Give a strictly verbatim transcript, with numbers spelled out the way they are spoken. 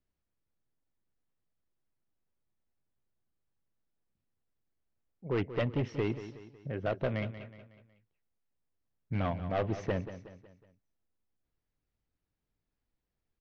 Oitenta e seis, exatamente. Não, novecentos.